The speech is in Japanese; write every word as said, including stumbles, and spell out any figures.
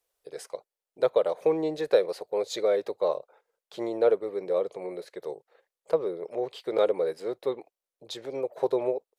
ですか。だから本人自体はそこの違いとか気になる部分ではあると思うんですけど、多分大きくなるまでずっと自分の子供